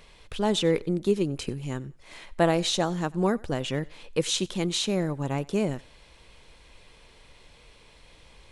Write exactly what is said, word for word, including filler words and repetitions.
pleasure in giving to him, but I shall have more pleasure if she can share what I give.